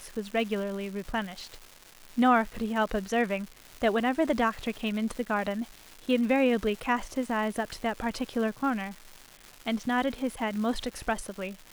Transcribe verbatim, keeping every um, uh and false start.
was regularly replenished. Nor could he help observing that whenever the doctor came into the garden, he invariably cast his eyes up to that particular corner, and nodded his head most expressively,